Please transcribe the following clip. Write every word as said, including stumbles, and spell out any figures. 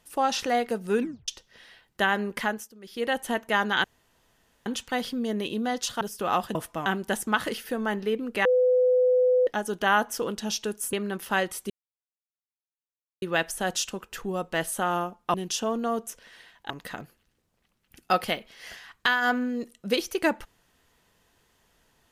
Vorschläge wünscht, dann kannst du mich jederzeit gerne ansprechen, mir eine E-Mail schreiben, dass du auch aufbauen. Ähm, das mache ich für mein Leben gerne. Also da zu unterstützen, gegebenenfalls die, die Website-Struktur besser in den Shownotes ähm, kann. Okay. Ähm, wichtiger